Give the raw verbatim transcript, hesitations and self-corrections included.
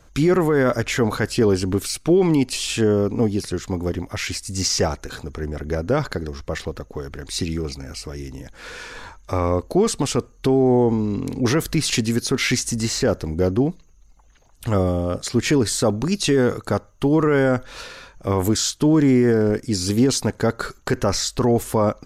Первое, о чем хотелось бы вспомнить, ну, если уж мы говорим о шестидесятых, например, годах, когда уже пошло такое прям серьезное освоение космоса, то уже в тысяча девятьсот шестидесятом году случилось событие, которое в истории известно как катастрофа